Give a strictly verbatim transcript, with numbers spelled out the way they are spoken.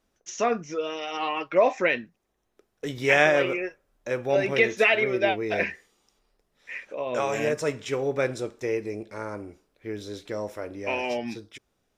son's uh, girlfriend. Yeah, like, at one like, point gets it's that really even that weird. Oh, oh yeah, it's like Job ends up dating Anne, who's his girlfriend. Yeah, um, it's, it's